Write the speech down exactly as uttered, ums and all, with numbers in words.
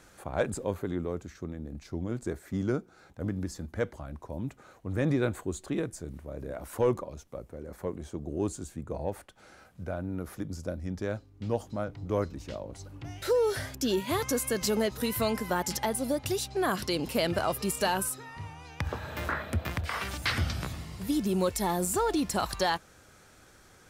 verhaltensauffällige Leute schon in den Dschungel, sehr viele, damit ein bisschen Pep reinkommt. Und wenn die dann frustriert sind, weil der Erfolg ausbleibt, weil der Erfolg nicht so groß ist wie gehofft, dann flippen sie dann hinterher noch mal deutlicher aus. Puh, die härteste Dschungelprüfung wartet also wirklich nach dem Camp auf die Stars. Wie die Mutter, so die Tochter.